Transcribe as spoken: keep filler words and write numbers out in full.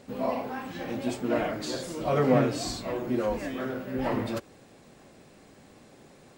and just relax. Otherwise, you know, I would just